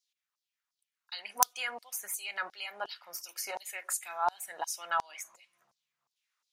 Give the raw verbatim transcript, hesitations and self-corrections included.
Al mismo tiempo se siguen ampliando las construcciones excavadas en la zona oeste.